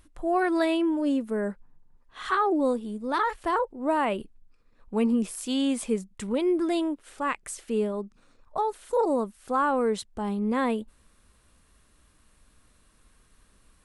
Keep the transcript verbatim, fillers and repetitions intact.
Poor lame weaver, how will he laugh outright when he sees his dwindling flax field all full of flowers by night?